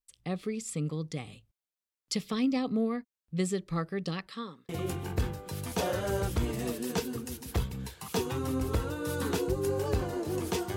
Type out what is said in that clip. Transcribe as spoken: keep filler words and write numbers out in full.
every single day. To find out more, visit Parker dot com.